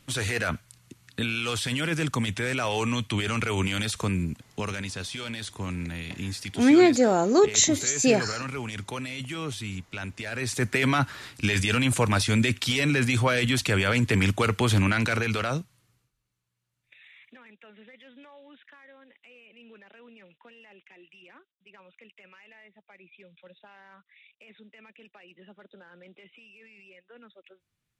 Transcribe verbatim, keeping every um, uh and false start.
Consejera, los señores del Comité de la ONU tuvieron reuniones con organizaciones, con eh, instituciones. У меня дела лучше eh, ustedes всех. Se lograron reunir con ellos y plantear este tema. ¿Les dieron información de quién les dijo a ellos que había veinte mil cuerpos en un hangar del Dorado? No, entonces ellos no buscaron eh, ninguna reunión con la alcaldía. Digamos que el tema de la desaparición forzada es un tema que el país desafortunadamente sigue viviendo. Nosotros